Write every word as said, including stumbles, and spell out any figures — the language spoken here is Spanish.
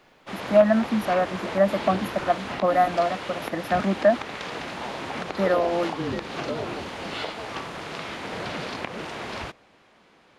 Estoy hablando sin saber ni siquiera sé cuánto estarán cobrando ahora por hacer esa ruta, pero